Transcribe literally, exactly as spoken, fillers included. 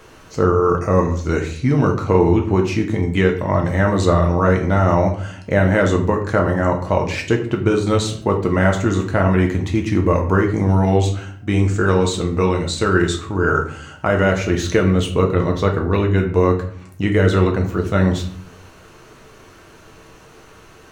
Author of The Humor Code, which you can get on Amazon right now, and has a book coming out called Shtick to Business, What the Masters of Comedy Can Teach You About Breaking Rules, Being Fearless, and Building a Serious Career. I've actually skimmed this book, and it looks like a really good book. You guys are looking for things